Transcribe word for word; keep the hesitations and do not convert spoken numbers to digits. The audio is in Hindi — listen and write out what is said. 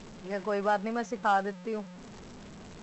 कोई बात नहीं, मैं सिखा देती हूँ।